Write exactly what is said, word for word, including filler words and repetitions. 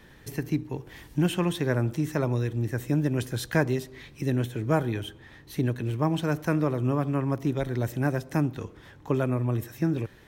De este tipo no solo se garantiza la modernización de nuestras calles y de nuestros barrios, sino que nos vamos adaptando a las nuevas normativas relacionadas tanto con la normalización de los